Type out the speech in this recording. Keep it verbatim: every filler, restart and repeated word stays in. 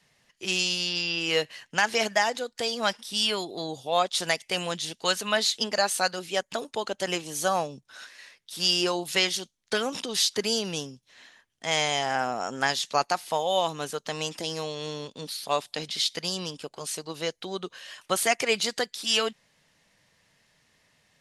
E, na verdade, eu tenho aqui o, o Hot, né, que tem um monte de coisa, mas engraçado, eu via tão pouca televisão que eu vejo tanto streaming é, nas plataformas. Eu também tenho um, um software de streaming que eu consigo ver tudo. Você acredita que eu